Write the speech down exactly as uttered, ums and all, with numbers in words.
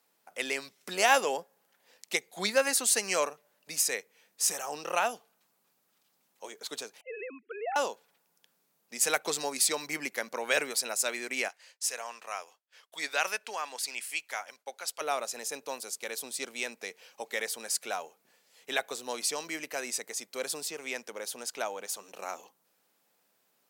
el empleado que cuida de su señor, dice, será honrado. Oye, escuchas, el empleado, dice la cosmovisión bíblica en Proverbios, en la sabiduría, será honrado. Cuidar de tu amo significa, en pocas palabras, en ese entonces, que eres un sirviente o que eres un esclavo. Y la cosmovisión bíblica dice que si tú eres un sirviente o eres un esclavo, eres honrado.